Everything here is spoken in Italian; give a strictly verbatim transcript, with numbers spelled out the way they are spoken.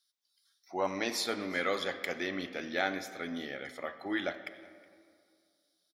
Fu ammesso a numerose accademie italiane e straniere, fra cui l'Ac.